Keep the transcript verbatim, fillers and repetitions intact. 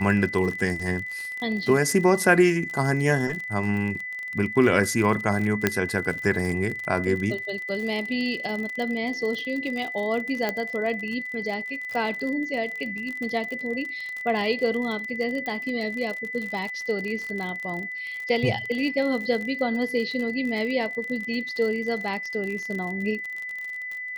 मंड तोड़ते हैं। हाँ तो जी। ऐसी बहुत सारी कहानियां हैं। हम बिल्कुल ऐसी और कहानियों पे चर्चा करते रहेंगे आगे भी। बिल्कुल बिल्कुल, मैं भी अ, मतलब मैं सोच रही हूँ कि मैं और भी ज्यादा थोड़ा डीप में जाके, कार्टून से हट के डीप में जाके थोड़ी पढ़ाई करूँ आपके जैसे, ताकि मैं भी आपको कुछ बैक स्टोरीज सुना पाऊँ। चलिए अगली जब हम जब भी कॉन्वर्सेशन होगी, मैं भी आपको कुछ डीप स्टोरीज और बैक स्टोरीज सुनाऊंगी।